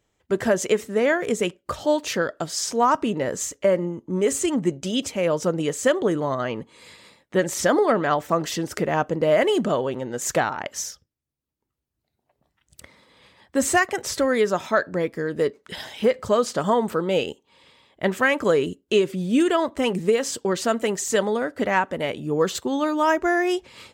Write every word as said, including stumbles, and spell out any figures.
Because if there is a culture of sloppiness and missing the details on the assembly line, then similar malfunctions could happen to any Boeing in the skies. The second story is a heartbreaker that hit close to home for me. And frankly, if you don't think this or something similar could happen at your school or library,